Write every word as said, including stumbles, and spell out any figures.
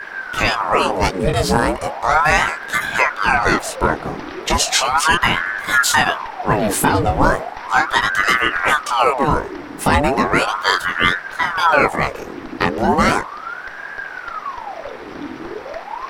Can't read it inside the back. Check your left sparkle. Just change your name. Hit seven. When you found the one, you'll get it delivered right to your door. Finding the reading page can be nerve-wracking. And move on.